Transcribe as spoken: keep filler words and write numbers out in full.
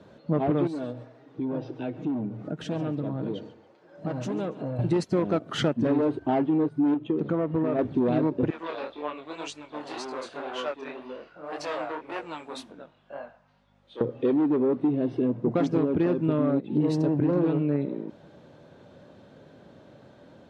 Вопрос. Акшананда Махарадж. Арджуна действовал как кшатрия. Такова была его природа. Он вынужден был действовать как кшатрия, хотя он был преданным Господа. У каждого преданного есть определенный